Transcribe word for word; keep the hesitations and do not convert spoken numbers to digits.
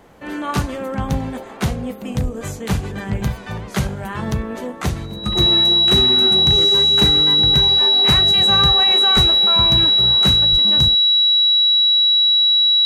On your own, and you feel the city life surround you. And she's always on the phone, but you just